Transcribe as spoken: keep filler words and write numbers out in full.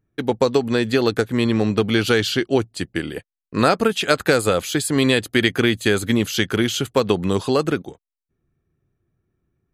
ибо подобное дело как минимум до ближайшей оттепели, напрочь отказавшись менять перекрытие сгнившей крыши в подобную холодрыгу.